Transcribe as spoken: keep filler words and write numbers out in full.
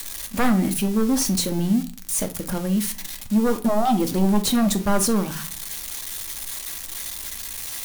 "Then, if you will listen to me," said the Caliph, "you will immediately return to Balsora."